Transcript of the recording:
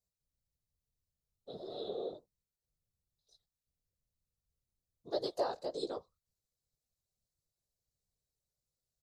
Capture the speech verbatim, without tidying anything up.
บรรยากาศก็ดีเนาะ